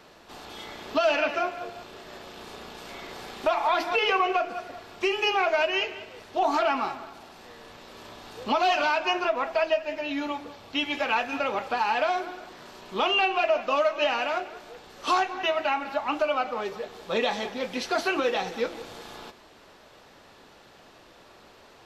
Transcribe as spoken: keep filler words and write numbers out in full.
Australia भन्दा तीन दिन अगाडि पोखरामा मलाई राजेन्द्र भट्टले चाहिँ युरोप टिभीका राजेन्द्र भट्ट आएर लन्डनबाट दौड्दै आएर हर डेबाट हाम्रो चाहिँ अन्तर्वार्ता भइरहेको थियो, डिस्कसन भइरहेको थियो।